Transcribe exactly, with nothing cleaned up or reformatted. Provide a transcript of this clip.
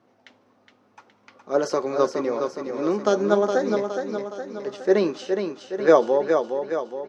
Olha só como tá a opinião. Não tá dentro da lataria. É diferente. Vê, ó, vou, vê, ó, vou, vê, ó, vou.